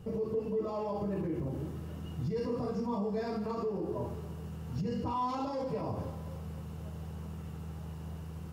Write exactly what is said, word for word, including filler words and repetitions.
वो तुम बुलाओ अपने बेटों को। ये तो तर्जुमा हो गया न दो का। ये तालो क्या है?